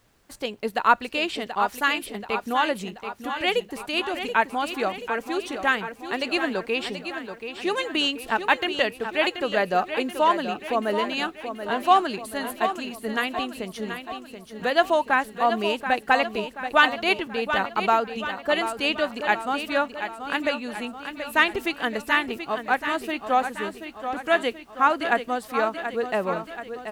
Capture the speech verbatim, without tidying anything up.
Forecasting is the application of science and technology to predict the state of the atmosphere for a future time and a given location. Human beings have attempted to predict the weather informally for millennia and formally since at least the nineteenth century. Weather forecasts are made by collecting quantitative data about the current state of the atmosphere and by using scientific understanding of atmospheric processes to project how the atmosphere will evolve.